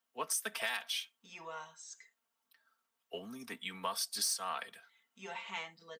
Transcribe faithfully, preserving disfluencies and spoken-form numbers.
What's the catch? You ask. Only that you must decide. Your handler